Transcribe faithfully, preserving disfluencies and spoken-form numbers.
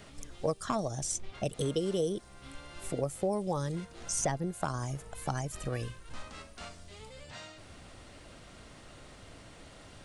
or call us at eight eight eight, four four one, seven five five three.